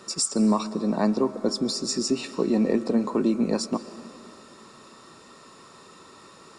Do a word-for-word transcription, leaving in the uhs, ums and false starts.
Tristan machte den Eindruck, als müsste sie sich vor ihren älteren Kollegen erst noch